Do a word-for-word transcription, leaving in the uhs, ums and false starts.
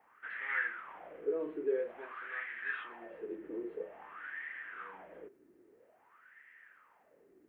But also there has been some opposition in the city council.